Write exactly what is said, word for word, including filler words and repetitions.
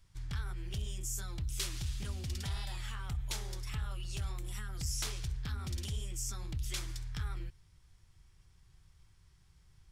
I mean something, no matter how old, how young, how sick. I mean something. I'm